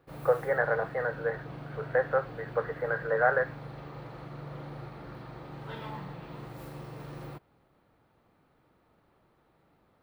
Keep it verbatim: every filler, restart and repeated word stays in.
Contiene relaciones de sucesos, disposiciones legales.